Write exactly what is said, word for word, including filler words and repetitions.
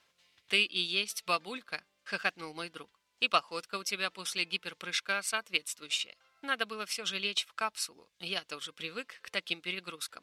«Ты и есть бабулька?» — хохотнул мой друг. «И походка у тебя после гиперпрыжка соответствующая. Надо было все же лечь в капсулу. Я-то уже привык к таким перегрузкам».